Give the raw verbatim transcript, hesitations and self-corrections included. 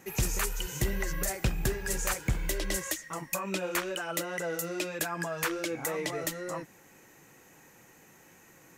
Bitches, when it's back to business, back to business. I'm from the hood, I love the hood, I'm a hood, baby. I'm